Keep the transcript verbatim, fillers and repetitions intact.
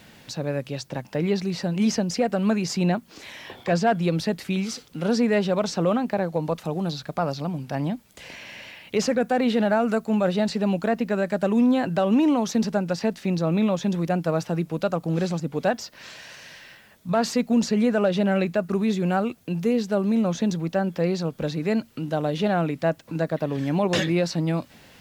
Saber de qui es tracta. Ell és llicenciat en Medicina, casat i amb set fills, resideix a Barcelona, encara que quan pot fa algunes escapades a la muntanya. És secretari general de Convergència Democràtica de Catalunya del mil nou-cents setanta-set fins al mil nou-cents vuitanta, va estar diputat al Congrés dels Diputats. Va ser conseller de la Generalitat Provisional des del mil nou-cents vuitanta, és el president de la Generalitat de Catalunya. Molt bon dia, senyor